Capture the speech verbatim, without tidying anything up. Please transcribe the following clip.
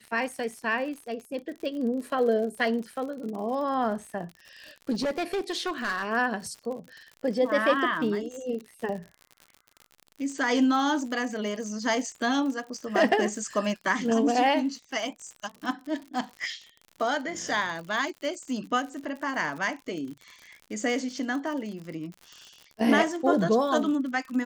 faz, faz, faz, aí sempre tem um falando, saindo falando, nossa, podia ter feito churrasco, podia ter feito Ah, mas pizza. isso aí nós brasileiros já estamos acostumados com esses Não comentários de fim é? de festa. Pode deixar, vai ter sim, pode se preparar, vai ter. Isso aí a gente não tá livre. Mas É, o o importante é que todo bom, mundo vai comer